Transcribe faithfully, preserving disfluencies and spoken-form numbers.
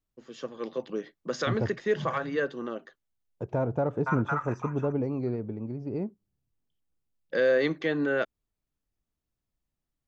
وفي الشفق القطبي، بس انت عملت كثير فعاليات هناك. تعرف تعرف اسم الشفق القطبي ده بالإنجلي... بالانجليزي ايه؟ آه، يمكن